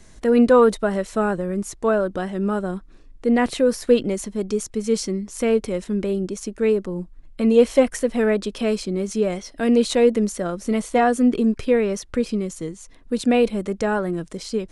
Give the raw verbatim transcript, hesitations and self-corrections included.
Though indulged by her father and spoiled by her mother, the natural sweetness of her disposition saved her from being disagreeable, and the effects of her education as yet only showed themselves in a thousand imperious prettinesses which made her the darling of the ship.